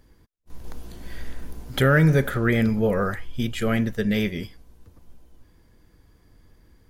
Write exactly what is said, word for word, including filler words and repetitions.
During the Korean War, he joined the Navy.